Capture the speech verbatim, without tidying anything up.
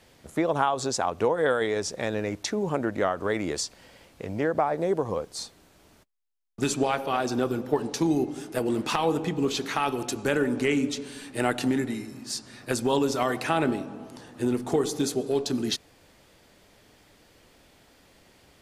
field houses, outdoor areas, and in a two hundred yard radius in nearby neighborhoods. This Wi-Fi is another important tool that will empower the people of Chicago to better engage in our communities as well as our economy. And then, of course, this will ultimately